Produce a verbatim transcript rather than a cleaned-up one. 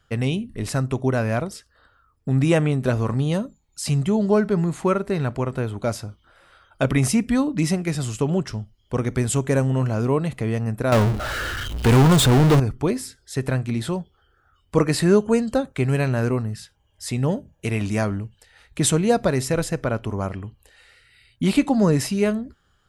Yanei, el santo cura de Ars, un día mientras dormía, sintió un golpe muy fuerte en la puerta de su casa. Al principio dicen que se asustó mucho, porque pensó que eran unos ladrones que habían entrado, pero unos segundos después se tranquilizó, porque se dio cuenta que no eran ladrones, sino era el diablo, que solía aparecerse para turbarlo. Y es que, como decían,